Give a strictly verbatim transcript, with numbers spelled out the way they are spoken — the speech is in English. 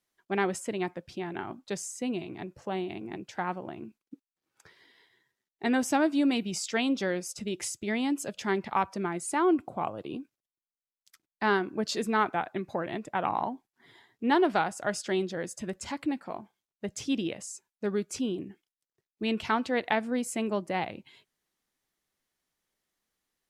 when I was sitting at the piano, just singing and playing and traveling. And though some of you may be strangers to the experience of trying to optimize sound quality, um, which is not that important at all, none of us are strangers to the technical, the tedious, the routine. We encounter it every single day.